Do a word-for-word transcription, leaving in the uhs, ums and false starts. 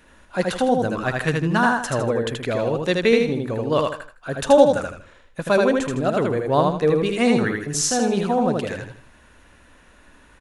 I told them I could not tell where to go. They bade me go look. I told them if I went to another wigwam, they would be angry and send me home again.